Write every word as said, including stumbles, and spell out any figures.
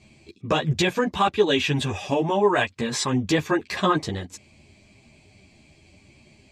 but different populations of Homo erectus on different continents